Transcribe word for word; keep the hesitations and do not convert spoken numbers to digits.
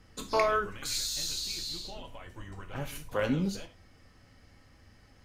Barks. I have friends?